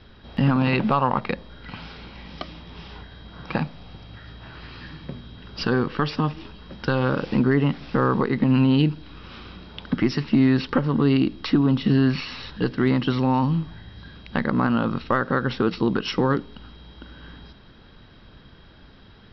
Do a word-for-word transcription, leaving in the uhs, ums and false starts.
I have a bottle rocket. Okay. So first off, the ingredient, or what you're going to need: a piece of fuse, preferably two inches to three inches long. I got mine out of a firecracker, so it's a little bit short.